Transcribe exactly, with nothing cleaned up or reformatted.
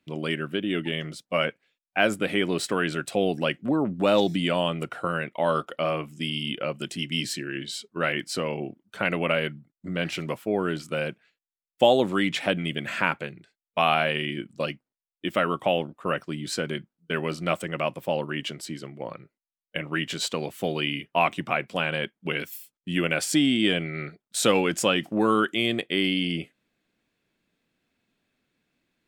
the later video games, but as the Halo stories are told, like we're well beyond the current arc of the of the T V series, right? So kind of what I had mentioned before is that Fall of Reach hadn't even happened by, like, if I recall correctly, you said it there was nothing about the Fall of Reach in season one, and Reach is still a fully occupied planet with U N S C, and so it's like we're in a